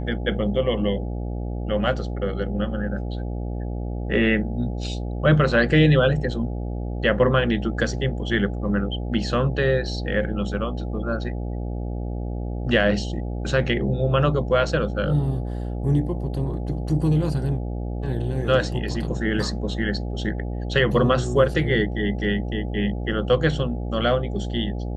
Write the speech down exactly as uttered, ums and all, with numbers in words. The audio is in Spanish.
de, de pronto lo, lo, lo matas, pero de alguna manera, no sé. Eh, bueno, pero sabes que hay animales que son ya por magnitud casi que imposibles, por lo menos bisontes, eh, rinocerontes, cosas así. Ya es, o sea, que un humano que pueda hacer, o sea, Ah, un hipopótamo. ¿Tú, tú cuándo le vas a ganar en la vida a no, un es, es hipopótamo? imposible, es imposible, es imposible. O sea, yo por más fuerte Tú, que, que, que, que, que, que lo toque, son, no le hago ni cosquillas.